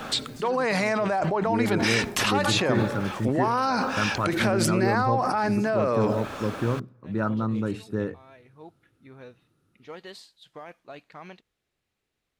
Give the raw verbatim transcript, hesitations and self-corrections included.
Don't lay a hand on that boy. Don't even touch him. Why? Because now I know. Bir yandan da işte. I hope you have enjoyed this. Subscribe, like, comment.